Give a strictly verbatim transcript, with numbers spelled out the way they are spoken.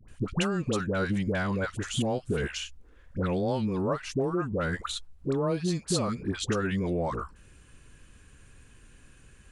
Returns are diving down after small fish, and along the rush-bordered banks, the rising sun is treading the water.